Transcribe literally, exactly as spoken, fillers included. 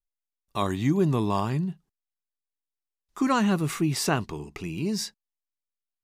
Are you in the line? Could I have a free sample, please?